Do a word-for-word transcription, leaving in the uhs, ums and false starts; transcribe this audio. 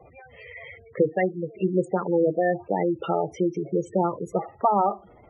because they've missed, he's missed out on all their birthday parties, he's missed out and stuff, but